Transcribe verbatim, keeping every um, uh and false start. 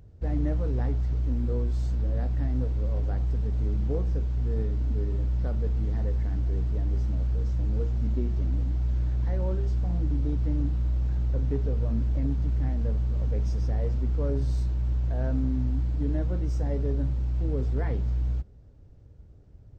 I never liked in those that kind of, of activity. Both the, the, the club that we had at Tranquility and this Northwestern was debating. You know. I always found debating a bit of an empty kind of, of exercise because um, you never decided who was right.